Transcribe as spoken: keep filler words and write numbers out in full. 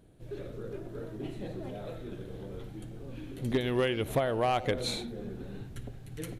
I'm getting ready to fire rockets.